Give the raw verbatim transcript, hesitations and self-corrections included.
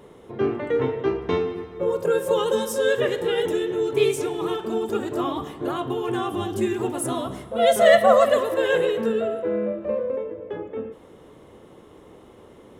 Autrefois dans ce retraite nous disions à contre-temps la bonne aventure au passant, mais c'est votre fête.